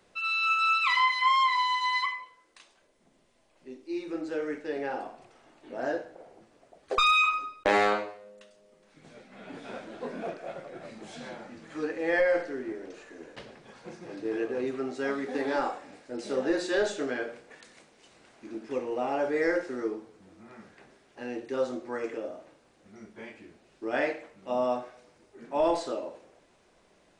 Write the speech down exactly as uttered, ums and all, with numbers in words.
It evens everything out, right? You put air through your instrument, and then it evens everything out. And so this instrument, you can put a lot of air through, and it doesn't break up. Thank you. Right? Uh, also,